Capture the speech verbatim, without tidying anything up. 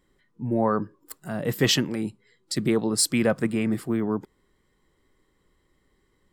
more uh, efficiently to be able to speed up the game if we were